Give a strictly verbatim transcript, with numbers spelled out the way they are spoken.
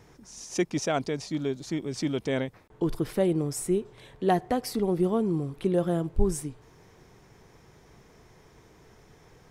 ce qui s'est entendu sur le, sur, sur le terrain. Autre fait énoncé, la taxe sur l'environnement qui leur est imposée.